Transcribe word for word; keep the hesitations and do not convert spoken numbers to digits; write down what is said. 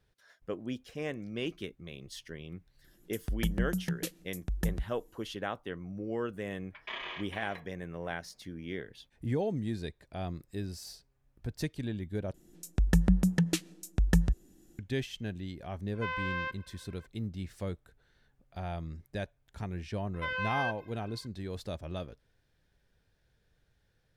but we can make it mainstream if we nurture it and, and help push it out there more than we have been in the last two years. Your music um, is particularly good at... Traditionally, I've never been into sort of indie folk, um, that kind of genre. Now, when I listen to your stuff, I love it.